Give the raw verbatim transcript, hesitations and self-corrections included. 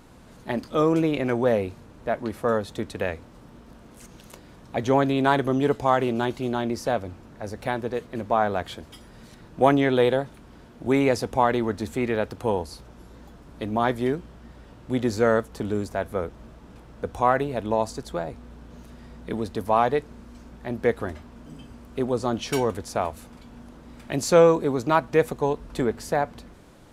and only in a way that refers to today. I joined the United Bermuda Party in nineteen ninety-seven as a candidate in a by-election. One year later, we as a party were defeated at the polls. In my view, we deserved to lose that vote. The party had lost its way. It was divided and bickering. It was unsure of itself. And so it was not difficult to accept